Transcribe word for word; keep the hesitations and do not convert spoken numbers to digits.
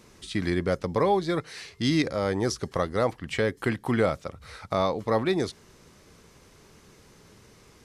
Запустили ребята браузер и а, несколько программ, включая калькулятор. А, управление